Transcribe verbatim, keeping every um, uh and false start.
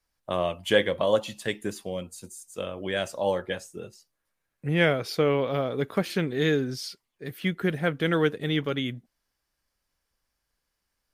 Uh, Jacob, I'll let you take this one since uh, we asked all our guests this. Yeah, so uh, the question is, if you could have dinner with anybody